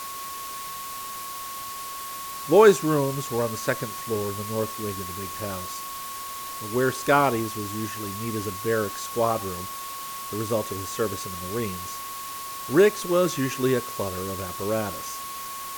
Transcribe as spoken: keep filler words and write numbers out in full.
Loy's rooms were on the second floor in the north wing of the big house. But where Scotty's was usually neat as a barracks squad room, the result of his service in the Marines, Rick's was usually a clutter of apparatus.